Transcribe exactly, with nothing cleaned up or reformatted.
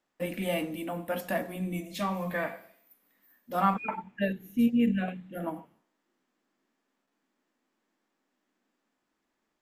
per i clienti, non per te, quindi diciamo che da una parte sì, dall'altra no.